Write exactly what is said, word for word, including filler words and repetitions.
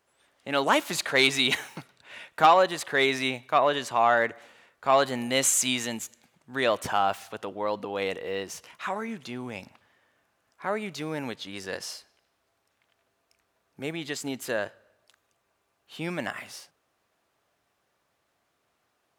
You know, life is crazy. College is crazy. College is hard. College in this season's real tough with the world the way it is. How are you doing? How are you doing with Jesus? Maybe you just need to humanize.